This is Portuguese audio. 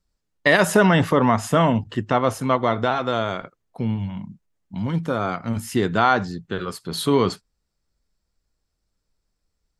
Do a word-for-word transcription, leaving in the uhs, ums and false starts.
Essa é uma informação que estava sendo aguardada com muita ansiedade pelas pessoas,